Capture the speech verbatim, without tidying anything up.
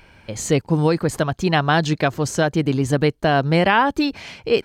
Se con voi questa mattina magica fossati ed Elisabetta Merati, e